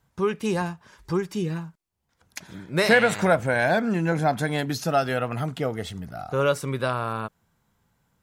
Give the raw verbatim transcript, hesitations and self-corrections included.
불티야 불티야. 네. 케이비에스 쿨 에프엠 윤정수 남창의 미스터 라디오 여러분 함께하고 계십니다. 그렇습니다.